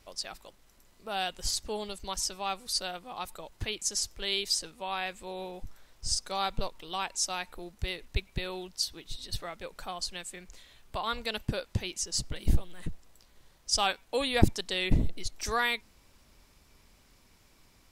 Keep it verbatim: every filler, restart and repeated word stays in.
Let's see, I've got uh, the spawn of my survival server. I've got Pizza Spleef, Survival, Skyblock, Light Cycle, bi Big Builds, which is just where I built castle and everything. But I'm going to put Pizza Spleef on there. So all you have to do is drag